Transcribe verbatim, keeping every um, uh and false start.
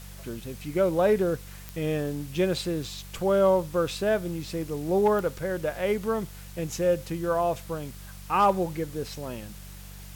If you go later in Genesis twelve, verse seven, you see the Lord appeared to Abram and said to your offspring, I will give this land.